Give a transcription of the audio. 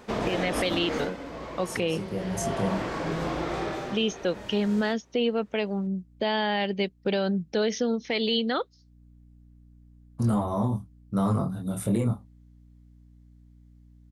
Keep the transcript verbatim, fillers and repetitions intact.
Tiene pelitos. Ok, Sí, sí tiene, sí tiene. listo. ¿Qué más te iba a preguntar? ¿De pronto es un felino? No, no, no, no es felino.